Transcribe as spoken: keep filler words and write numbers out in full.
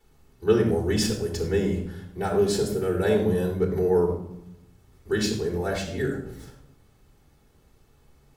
really more recently to me, not really since the Notre Dame win, but more recently in the last year.